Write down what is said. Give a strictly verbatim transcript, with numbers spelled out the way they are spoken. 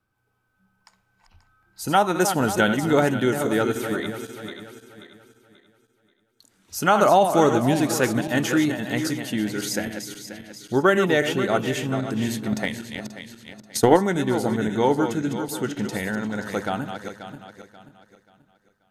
So now that this one is done, you can go ahead and do it for the other three. So now that all four of the music segment entry and exit cues are set, we're ready to actually audition the music container. So what I'm going to do is I'm going to go over to the switch container and I'm going to click on it.